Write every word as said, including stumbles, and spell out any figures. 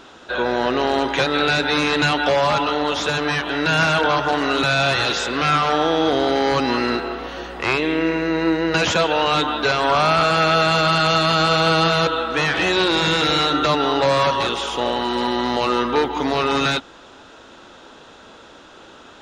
كونوا كالذين قالوا سمعنا وهم لا يسمعون إن شر الدواب عند الله الصم البكم الذين